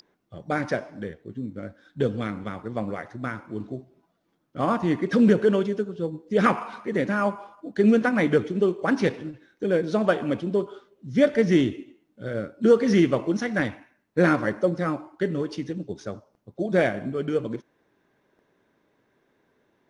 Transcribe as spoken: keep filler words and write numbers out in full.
ở ba trận để của chúng ta đường hoàng vào cái vòng loại thứ ba của World Cup. Đó thì cái thông điệp kết nối trí thức thì học cái thể thao, cái nguyên tắc này được chúng tôi quán triệt. Tức là do vậy mà chúng tôi viết cái gì, đưa cái gì vào cuốn sách này là phải tuân theo kết nối tri thức với cuộc sống. Cụ thể chúng tôi đưa vào cái